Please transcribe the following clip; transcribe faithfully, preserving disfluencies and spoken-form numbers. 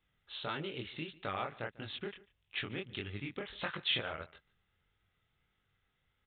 سانہِ A C تار ژٹنس پٮ۪ٹھ چھُ مےٚ گلہری پٮ۪ٹھ سخت شرارت۔